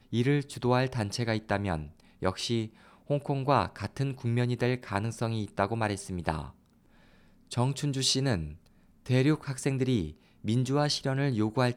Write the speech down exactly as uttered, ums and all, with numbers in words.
이를 주도할 단체가 있다면 역시 홍콩과 같은 국면이 될 가능성이 있다고 말했습니다. 정춘주 씨는 대륙 학생들이 민주화 실현을 요구할